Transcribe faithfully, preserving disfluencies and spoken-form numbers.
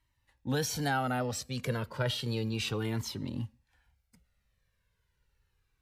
Listen now, and I will speak, and I'll question you, and you shall answer me.